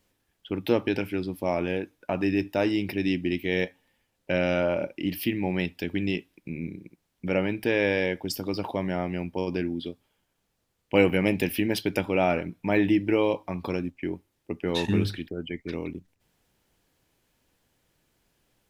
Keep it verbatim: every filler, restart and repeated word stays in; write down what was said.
soprattutto la pietra filosofale, ha dei dettagli incredibili che eh, il film omette, quindi mh, veramente questa cosa qua mi ha, mi ha un po' deluso. Poi ovviamente il film è spettacolare, ma il libro ancora di più, proprio quello Sì. scritto da jackie Rowling.